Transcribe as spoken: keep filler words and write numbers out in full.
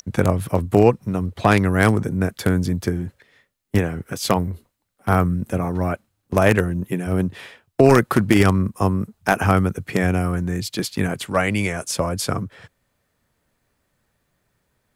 that I've I've bought, and I'm playing around with it, and that turns into, you know, a song um, that I write later, and you know, and or it could be I'm I'm at home at the piano and there's just, you know, it's raining outside, so I'm